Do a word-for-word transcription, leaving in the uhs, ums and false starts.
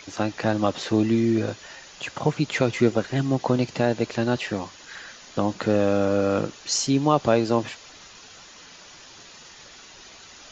dans un calme absolu. euh, Tu profites, tu vois, tu es vraiment connecté avec la nature. Donc, euh, si moi, par exemple,